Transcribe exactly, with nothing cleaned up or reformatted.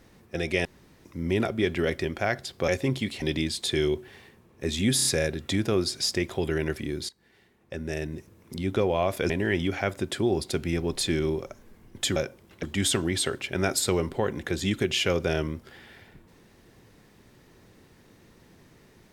And again, may not be a direct impact, but I think you candidates to, as you said, do those stakeholder interviews. And then you go off as a trainer and you have the tools to be able to, to uh, do some research. And that's so important because you could show them